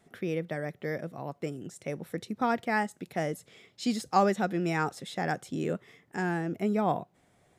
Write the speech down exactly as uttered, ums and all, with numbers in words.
creative director of all things Table for Two podcast, because she's just always helping me out. So shout out to you. Um, and y'all,